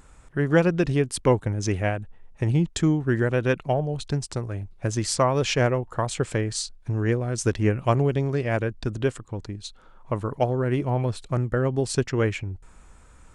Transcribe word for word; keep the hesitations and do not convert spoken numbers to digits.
regretted that he had spoken as he had, and he too regretted it almost instantly, as he saw the shadow cross her face and realized that he had unwittingly added to the difficulties of her already almost unbearable situation.